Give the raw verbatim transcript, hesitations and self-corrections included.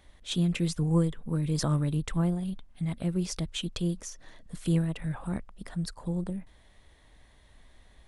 She enters the wood where it is already twilight, and at every step she takes, the fear at her heart becomes colder.